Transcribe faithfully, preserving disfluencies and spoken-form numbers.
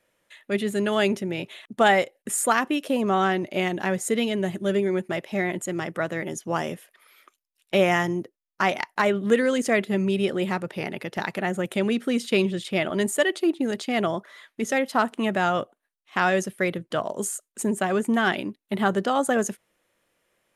which is annoying to me. But Slappy came on, and I was sitting in the living room with my parents and my brother and his wife. And I I literally started to immediately have a panic attack. And I was like, can we please change the channel? And instead of changing the channel, we started talking about how I was afraid of dolls since I was nine and how the dolls I was